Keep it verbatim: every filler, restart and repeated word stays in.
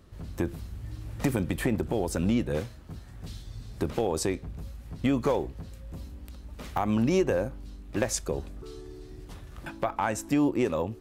the difference between the boss and leader. The boss say, you go. I'm leader, let's go. But I still, you know,